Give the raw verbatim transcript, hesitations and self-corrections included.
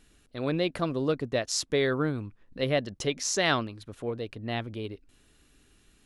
And when they come to look at that spare room, they had to take soundings before they could navigate it.